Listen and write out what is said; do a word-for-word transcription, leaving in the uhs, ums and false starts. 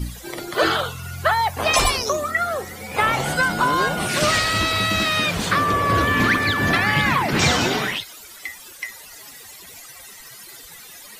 Oh no! That's the on switch! Ah!